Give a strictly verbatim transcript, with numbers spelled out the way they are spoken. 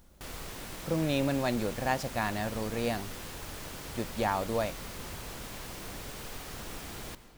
พรุ่งนี้มันวันหยุดราชการนะรู้เรื่องหยุดยาวด้วย